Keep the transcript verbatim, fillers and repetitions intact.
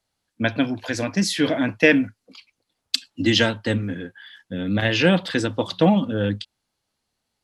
maintenant vous présenter sur un thème, déjà thème euh, euh, majeur, très important, euh,